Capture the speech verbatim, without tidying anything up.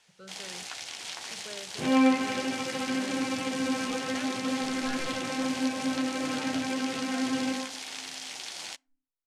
Entonces, sí puede ser